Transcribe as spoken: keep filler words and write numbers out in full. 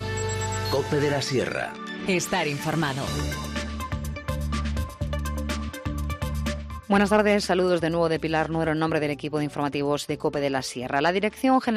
COPE de la Sierra. Estar informado. Buenas tardes, saludos de nuevo de Pilar Nuero en nombre del equipo de informativos de COPE de la Sierra. La Dirección General